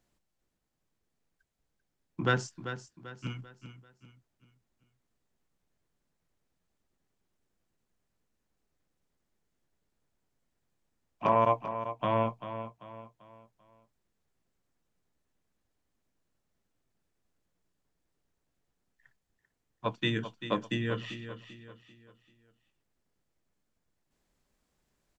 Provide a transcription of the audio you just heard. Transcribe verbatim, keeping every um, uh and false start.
بس مم. اه اه خطير خطير.